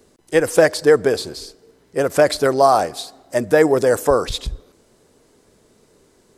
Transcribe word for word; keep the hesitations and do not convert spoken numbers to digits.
It affects their business. It affects their lives. And they were there first.